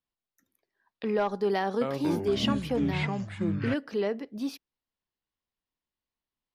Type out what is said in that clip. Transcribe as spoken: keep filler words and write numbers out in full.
Lors de la reprise des championnats, le club dispute